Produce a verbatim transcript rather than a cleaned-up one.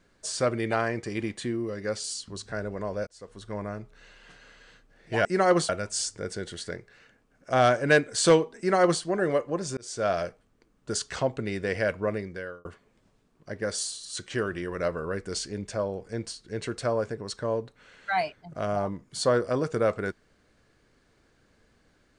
seventy-nine to eighty-two, I guess, was kind of when all that stuff was going on. Yeah, you know, I was, that's, that's interesting. Uh, and then, so, you know, I was wondering what, what is this, uh, this company they had running their, I guess, security or whatever, right? This Intel, Int, Intertel, I think it was called. Right. Um, so I, I looked it up and it,